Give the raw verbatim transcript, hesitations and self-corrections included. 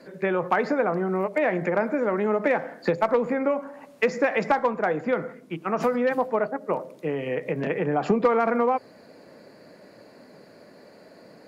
de los países de la Unión Europea, integrantes de la Unión Europea. Se está produciendo esta, esta contradicción. Y no nos olvidemos, por ejemplo, eh, en, el, en el asunto de las renovables,